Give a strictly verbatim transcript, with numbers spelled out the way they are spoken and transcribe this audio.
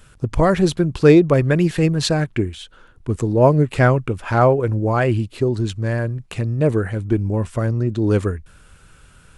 The part has been played by many famous actors, but the long account of how and why he killed his man can never have been more finely delivered.